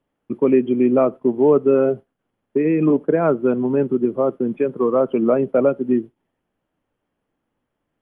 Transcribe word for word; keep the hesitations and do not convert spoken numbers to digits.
Colegiului Lascu Vodă. Se lucrează în momentul de față în centrul orașului la instalații de